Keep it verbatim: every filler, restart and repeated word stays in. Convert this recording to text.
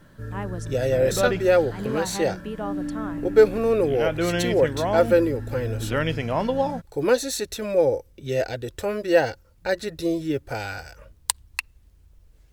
Yayare wo Kumasi a wobehunu no wo Stewart Avenue kwan no. Is there anything on the wall? Kumasi City Mall ye adeton bia agye din yie pa.